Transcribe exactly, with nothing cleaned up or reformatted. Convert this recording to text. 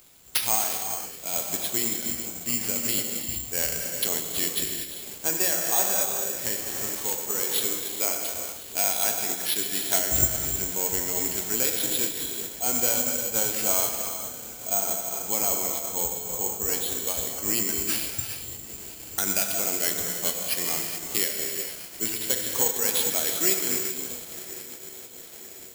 tie uh, between them vis-a-vis their joint duties. And there are other cases of cooperation that uh, I think should be characterized as involving normative relationships. And uh, those are uh, what I want to call cooperation by agreement. And that's what I'm going to be focusing on here. With respect to cooperation by agreement,